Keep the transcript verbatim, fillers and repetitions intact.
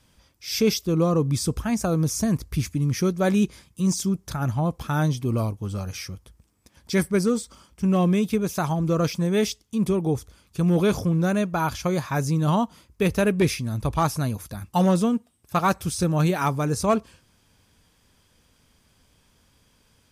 شش دلار و بیست و پنج صدم سنت پیش بینی میشد، ولی این سود تنها پنج دلار گزارش شد. جف بزوس تو نامه‌ای که به سهامداراش نوشت اینطور گفت که موقع خوندن بخش‌های هزینه‌ها بهتره بشینن تا پس نیفتن. آمازون فقط تو سه ماهه اول سال